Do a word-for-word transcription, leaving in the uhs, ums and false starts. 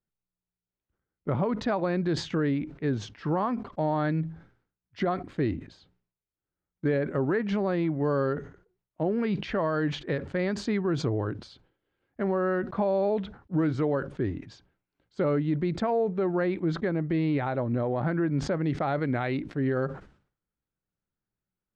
The hotel industry is drunk on junk fees that originally were only charged at fancy resorts and were called resort fees. So you'd be told the rate was going to be, I don't know, one hundred seventy-five dollars a night for your